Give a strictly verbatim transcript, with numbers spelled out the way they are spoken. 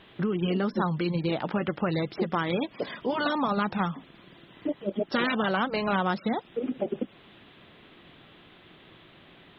တို့ရေလှုပ်ဆောင်ပေးနေတဲ့အဖွဲတစ်ဖွဲ့လည်းဖြစ်ပါတယ်။ဦးလားမောင်လားထောင်ကြားရပါလားမင်္ဂလာပါရှင်။